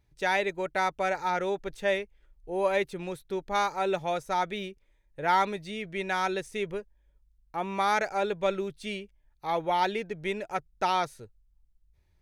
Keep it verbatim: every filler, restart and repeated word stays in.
चारि गोटा पर आरोप छै, ओ अछि मुस्तफा अल हौसावी, रामजी बिनालशिभ, अम्मार अल बलूची आ वालिद बिन अत्ताश।